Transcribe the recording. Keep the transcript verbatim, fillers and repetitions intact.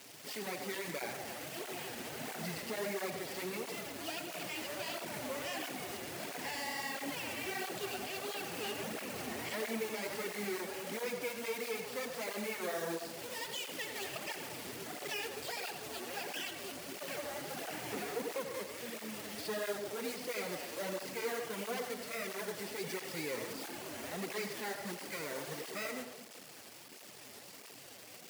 She liked hearing that. Did you tell her you liked the singing? Yes, and I said, um, you're looking at eighty-eight cents. Oh, you mean I said you, you ain't getting eighty-eight cents out of me, Rose. So, what do you say, on a, on a scale from one to ten, what would you say Gypsy is? On the Grace Chapman scale, is it a ten?